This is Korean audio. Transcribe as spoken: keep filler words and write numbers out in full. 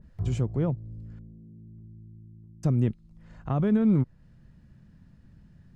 주셨고요. 삼 님, 아베는